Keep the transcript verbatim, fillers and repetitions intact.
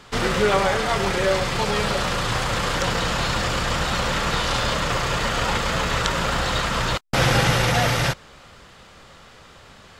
Bình thường em ra một đều không biết.